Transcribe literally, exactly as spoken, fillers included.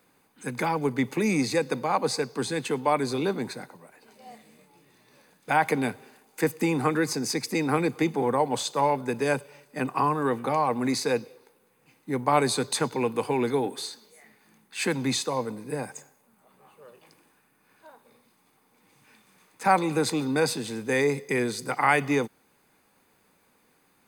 that God would be pleased. Yet the Bible said, present your body as a living sacrifice. Back in the fifteen hundreds and sixteen hundreds, people would almost starve to death in honor of God when he said, your body's a temple of the Holy Ghost. Shouldn't be starving to death. The title of this little message today is the idea of